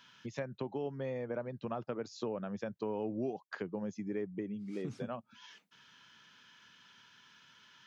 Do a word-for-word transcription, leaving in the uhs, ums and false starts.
mi sento come veramente un'altra persona, mi sento woke, come si direbbe in inglese, no?